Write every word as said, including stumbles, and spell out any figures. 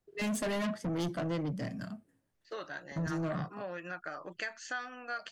発電されなくてもいいかねみたいな。そうだね。なんかもうなんかお客さんが来